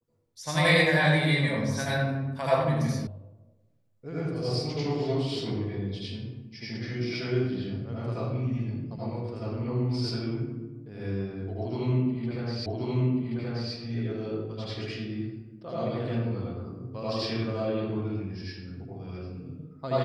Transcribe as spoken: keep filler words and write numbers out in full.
Sana yeterli geliyor mu? Sen tatmin misin? Evet, aslında çok zor soru benim için. Çünkü şöyle diyeceğim, ben tatmin değilim ama tatmin olmamın sebebi eee okulun imkan eksikliği ya da başka bir şey değil. Tamamen kendimle alakalı. Bazı şeyleri daha iyi yapabilirim diye düşünüyorum okul hayatında.